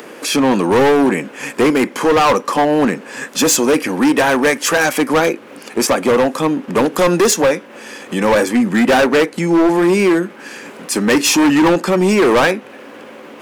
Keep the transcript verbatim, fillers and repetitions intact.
shit on the road, and they may pull out a cone and just so they can redirect traffic, right? It's like, yo, don't come, don't come this way. You know, as we redirect you over here to make sure you don't come here, right?